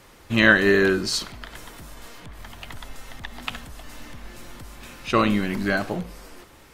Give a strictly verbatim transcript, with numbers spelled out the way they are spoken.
Here is showing you an example.